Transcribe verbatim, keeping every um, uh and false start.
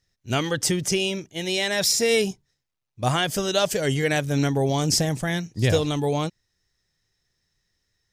Number two team in the N F C behind Philadelphia. Are you going to have them number one, San Fran? Yeah. Still number one?